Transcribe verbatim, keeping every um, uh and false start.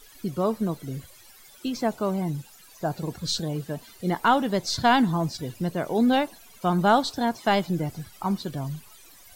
die bovenop ligt. Isa Cohen staat erop geschreven in een ouderwets schuin handschrift met daaronder Van Wouwstraat vijfendertig, Amsterdam.